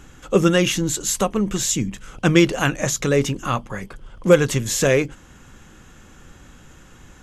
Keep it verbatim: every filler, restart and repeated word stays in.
of the nation's stubborn pursuit amid an escalating outbreak. Relatives say